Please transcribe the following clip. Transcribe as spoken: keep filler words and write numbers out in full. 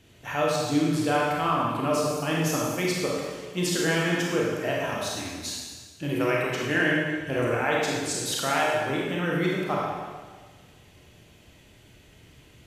house dudes dot com. You can also find us on Facebook, Instagram, and Twitter at House Dudes. And if you like what you're hearing, head over to iTunes, subscribe, rate, and review the pod.